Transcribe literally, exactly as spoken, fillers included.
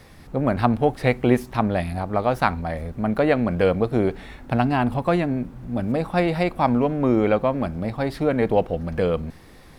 ก็เหมือนทำพวกเช็คลิสต์ทำอะไรครับแล้วก็สั่งไปมันก็ยังเหมือนเดิมก็คือพนักงานเขาก็ยังเหมือนไม่ค่อยให้ความร่วมมือแล้วก็เหมือนไม่ค่อยเชื่อในตัวผมเหมือนเดิม